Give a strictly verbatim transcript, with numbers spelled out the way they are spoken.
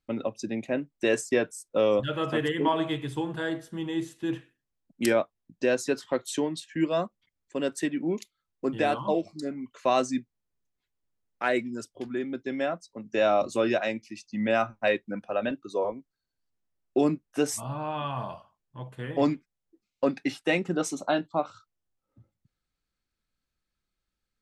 ob Sie den kennen. Der ist jetzt... Äh, ja, das der ehemalige Gesundheitsminister. Ja, der ist jetzt Fraktionsführer von der C D U und ja. der hat auch ein quasi eigenes Problem mit dem Merz und der soll ja eigentlich die Mehrheiten im Parlament besorgen. Und das... Ah, okay. Und, und ich denke, das ist einfach...